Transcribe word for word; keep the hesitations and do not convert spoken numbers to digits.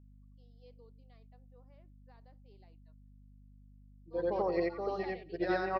कि ये दो तीन आइटम जो है ज्यादा सेल आइटम। देखो एक तो ये बिरयानी